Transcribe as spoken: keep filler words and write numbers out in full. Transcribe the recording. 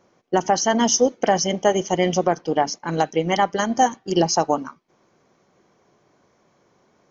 La façana sud presenta diferents obertures en la primera planta i la segona.